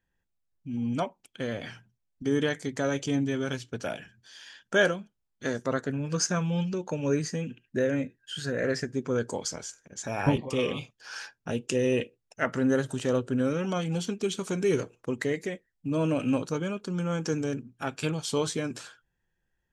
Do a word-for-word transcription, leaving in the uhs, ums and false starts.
No, eh, yo diría que cada quien debe respetar. Pero eh, para que el mundo sea mundo, como dicen, deben suceder ese tipo de cosas. O sea, hay Concuerdo. que, hay que aprender a escuchar la opinión del demás y no sentirse ofendido, porque es que no, no, no, todavía no termino de entender a qué lo asocian